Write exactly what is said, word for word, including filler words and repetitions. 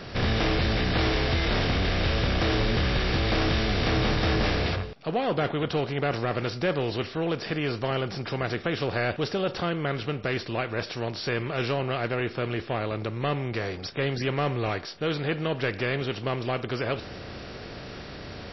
A while back we were talking about Ravenous Devils, which for all its hideous violence and traumatic facial hair was still a time management based light restaurant sim, a genre I very firmly file under mum games, games your mum likes, those and hidden object games which mums like because it helps